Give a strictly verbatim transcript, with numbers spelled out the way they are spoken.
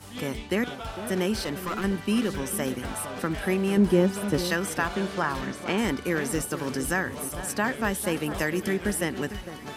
Their destination for unbeatable savings. From premium gifts to show-stopping flowers and irresistible desserts. Start by saving thirty-three percent with